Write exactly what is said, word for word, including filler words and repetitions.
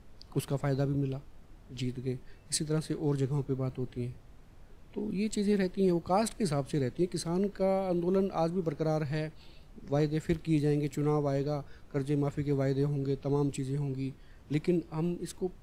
उसका फ़ायदा भी मिला, जीत गए। इसी तरह से और जगहों पे बात होती है। तो ये चीज़ें रहती हैं, वो कास्ट के हिसाब से रहती हैं। किसान का आंदोलन आज भी बरकरार है, वायदे फिर किए जाएंगे, चुनाव आएगा, कर्जे माफ़ी के वायदे होंगे, तमाम चीज़ें होंगी, लेकिन हम इसको